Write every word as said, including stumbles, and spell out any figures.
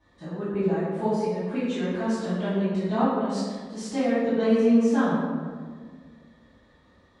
It would be like forcing a creature accustomed only to darkness to stare at the blazing sun.